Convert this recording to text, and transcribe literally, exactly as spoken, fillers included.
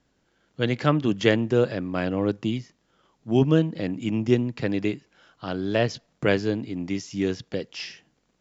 When it comes to gender and minorities, women and Indian candidates are less present in this year's batch